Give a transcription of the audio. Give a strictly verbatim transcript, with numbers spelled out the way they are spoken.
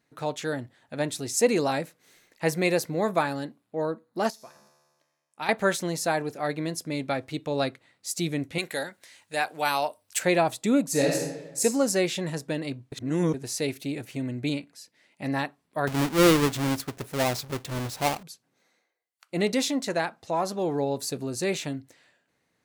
culture, and eventually city life has made us more violent or less violent. I personally side with arguments made by people like Steven Pinker that while trade-offs do exist, civilization has been a barrier to the safety of human beings. And that argument really originates with the philosopher Thomas Hobbes. In addition to that plausible role of civilization,